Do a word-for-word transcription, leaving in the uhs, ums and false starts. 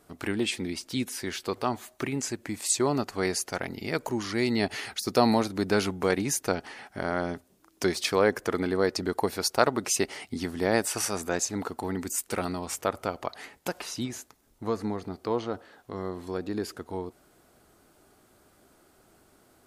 привлечь инвестиции, что там, в принципе, все на твоей стороне, и окружение, что там может быть даже бариста, э, то есть человек, который наливает тебе кофе в Старбаксе, является создателем какого-нибудь странного стартапа. Таксист, возможно, тоже э, владелец какого-то